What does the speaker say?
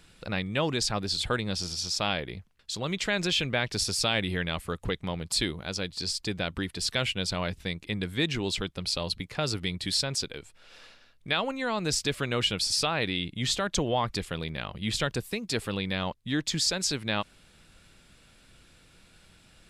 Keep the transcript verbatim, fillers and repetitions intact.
And I notice how this is hurting us as a society. So let me transition back to society here now for a quick moment too, as I just did that brief discussion as how I think individuals hurt themselves because of being too sensitive. Now, when you're on this different notion of society, you start to walk differently now. You start to think differently now. You're too sensitive now.